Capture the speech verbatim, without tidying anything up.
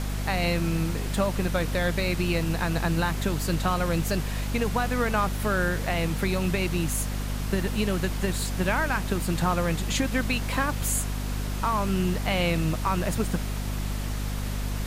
um, talking about their baby and, and, and lactose intolerance, and you know whether or not for um, for young babies that you know that, that that are lactose intolerant, should there be caps on um, on I suppose the